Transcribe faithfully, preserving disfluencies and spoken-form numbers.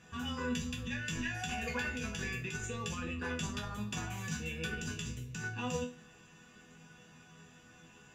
And when you play this so well, it's like a rampage.